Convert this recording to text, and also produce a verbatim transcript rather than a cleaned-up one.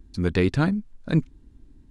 in the daytime and